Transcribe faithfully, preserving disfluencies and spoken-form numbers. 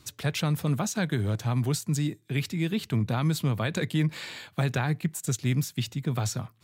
das Plätschern von Wasser gehört haben, wussten sie, richtige Richtung, da müssen wir weitergehen, weil da gibt es das lebenswichtige Wasser.